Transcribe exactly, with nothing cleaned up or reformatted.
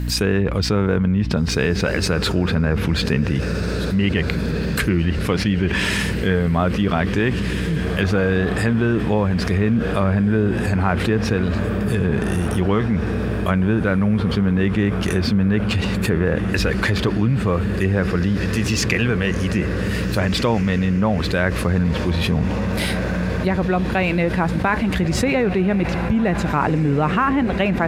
sagde, og så hvad ministeren sagde, så altså at Troels, han er fuldstændig mega kølig, for at sige det øh, meget direkte, ikke? Altså, han ved, hvor han skal hen, og han ved, han har et flertal øh, i ryggen, og han ved, der er nogen, som simpelthen ikke, ikke, simpelthen ikke kan, være, altså, kan stå uden for det her forlig. De, de skal være med i det. Så han står med en enormt stærk forhandlingsposition. Jakob Blomgren, Carsten Bach, han kritiserer jo det her med de bilaterale møder. Har han rent faktisk